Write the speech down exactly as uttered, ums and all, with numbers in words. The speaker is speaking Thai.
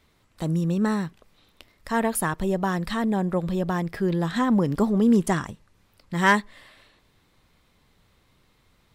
แต่มีไม่มากค่ารักษาพยาบาลค่านอนโรงพยาบาลคืนละ ห้าหมื่น ก็คงไม่มีจ่ายนะคะ